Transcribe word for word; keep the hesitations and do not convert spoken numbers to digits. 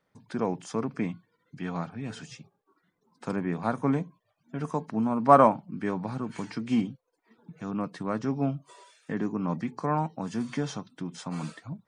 ମୁକ୍ତିର ଉତ୍ସ ରୂପେ ବ୍ୟବହାର ହୋଇ ଆସୁଛି। ଥରେ ବ୍ୟବହାର କଲେ ଏଗୁଡ଼ିକ ପୁନର୍ବାର ବ୍ୟବହାର ଉପଯୋଗୀ ହେଉନଥିବା ଯୋଗୁଁ ଏଗୁଡ଼ିକୁ ନବୀକରଣ ଅଯୋଗ୍ୟ ଶକ୍ତି ଉତ୍ସ ମଧ୍ୟ